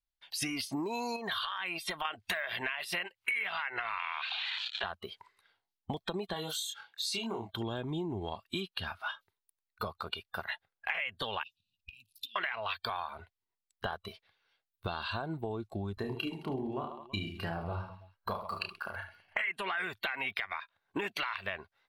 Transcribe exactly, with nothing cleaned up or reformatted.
Siis niin haisevan töhnäisen ihanaa, täti. Mutta mitä jos sinun tulee minua ikävä, Kokkokikkare? Ei tule. Todellakaan, täti. Vähän voi kuitenkin tulla ikävä, Kokkokikkare. Ei tule yhtään ikävä. Nyt lähden.